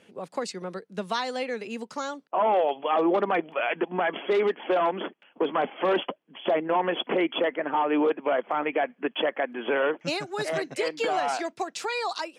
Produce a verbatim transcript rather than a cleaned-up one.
Of course you remember. The Violator, the Evil Clown? Oh, one of my my favorite films was my first ginormous paycheck in Hollywood, but I finally got the check I deserved. It was and, ridiculous. And, uh, Your portrayal, I,